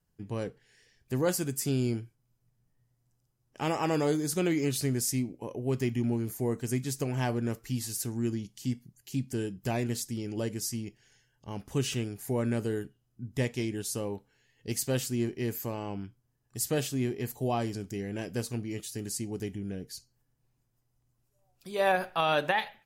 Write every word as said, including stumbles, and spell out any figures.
But the rest of the team, I don't, I don't know. It's going to be interesting to see what they do moving forward because they just don't have enough pieces to really keep keep the dynasty and legacy um, pushing for another decade or so. Especially if, if um, especially if Kawhi isn't there, and that, that's going to be interesting to see what they do next. Yeah, uh, that